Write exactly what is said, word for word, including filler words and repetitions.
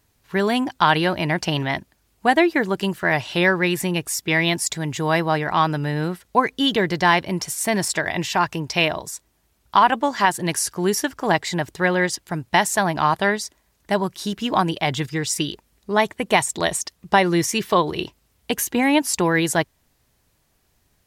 Rilling Audio Entertainment. Whether you're looking for a hair-raising experience to enjoy while you're on the move or eager to dive into sinister and shocking tales, Audible has an exclusive collection of thrillers from best-selling authors that will keep you on the edge of your seat, like The Guest List by Lucy Foley. Experience stories like